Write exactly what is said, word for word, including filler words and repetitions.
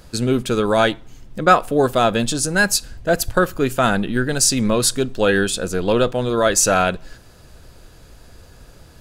is moved to the right about four or five inches, and that's that's perfectly fine. You're going to see most good players as they load up onto the right side,